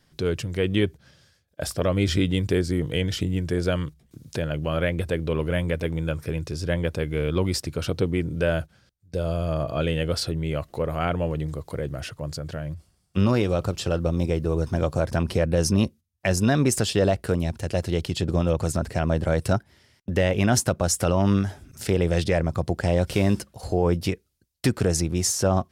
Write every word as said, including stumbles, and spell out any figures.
töltsünk együtt. Ezt a Rami is így intézi, én is így intézem. Tényleg van rengeteg dolog, rengeteg mindent kell intézni, rengeteg logisztika, stb. De, de a, a lényeg az, hogy mi akkor, ha hárman vagyunk, akkor egymásra koncentráljunk. Noéval kapcsolatban még egy dolgot meg akartam kérdezni. Ez nem biztos, hogy a legkönnyebb, tehát lehet, hogy egy kicsit gondolkoznod kell majd rajta, de én azt tapasztalom fél éves gyermekapukájaként, hogy tükrözi vissza